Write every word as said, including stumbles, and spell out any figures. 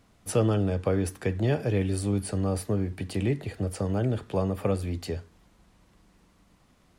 Национальная повестка дня реализуется на основе пятилетних национальных планов развития.